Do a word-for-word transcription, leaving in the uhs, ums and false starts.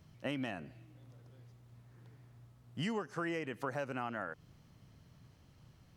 Amen. You were created for heaven on earth.